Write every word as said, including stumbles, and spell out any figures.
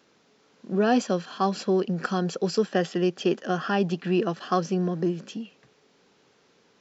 rise of household incomes also facilitate a high degree of housing mobility